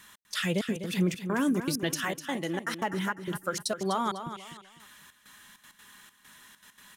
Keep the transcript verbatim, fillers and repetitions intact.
tight end. Every time you turn around, they're using a tight end, and that hadn't happened for so long.